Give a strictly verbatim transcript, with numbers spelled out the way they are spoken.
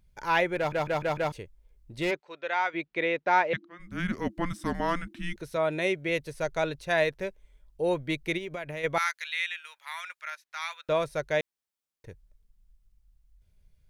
आबि रहल छै जे खुदरा विक्रेता एखन धरि अपन सामान ठीक सँ नहि बेच सकल छथि ओ बिक्री बढ़यबाक लेल लुभाओन प्रस्ताव दऽ सकथि।